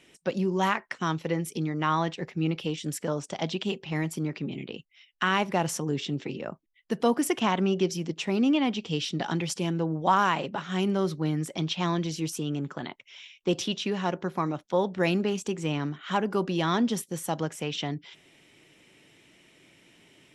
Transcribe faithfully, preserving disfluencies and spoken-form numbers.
but you lack confidence in your knowledge or communication skills to educate parents in your community. I've got a solution for you. The Focus Academy gives you the training and education to understand the why behind those wins and challenges you're seeing in clinic. They teach you how to perform a full brain-based exam, how to go beyond just the subluxation,